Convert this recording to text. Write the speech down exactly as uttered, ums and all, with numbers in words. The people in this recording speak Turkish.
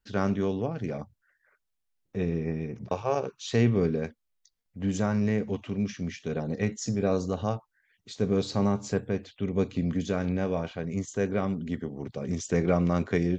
Trendyol var ya, e, daha şey böyle düzenli oturmuş müşteri. Hani Etsy biraz daha işte böyle sanat sepet, dur bakayım güzel ne var. Hani Instagram gibi burada. Instagram'dan kayır,